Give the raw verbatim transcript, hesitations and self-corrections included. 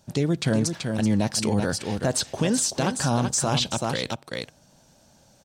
Day returns, Day returns on your next, on your order. next order. That's quince dot com slash upgrade.